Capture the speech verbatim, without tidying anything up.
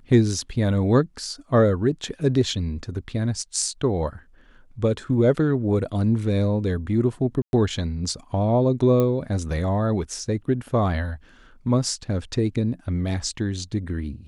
His piano works are a rich addition to the pianist's store, but whoever would unveil their beautiful proportions, all aglow as they are with sacred fire, must have taken a master's degree.